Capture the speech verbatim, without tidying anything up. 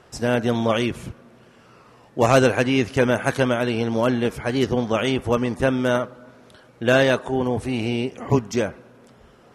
إسناد ضعيف. وهذا الحديث كما حكم عليه المؤلف حديث ضعيف، ومن ثم لا يكون فيه حجة.